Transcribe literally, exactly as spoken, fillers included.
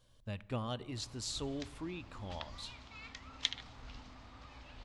that God is the sole free cause,